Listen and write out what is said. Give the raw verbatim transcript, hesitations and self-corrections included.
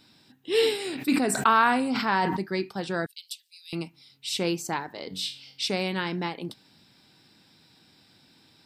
Because I had the great pleasure of interviewing Shay Savage. Shay and I met in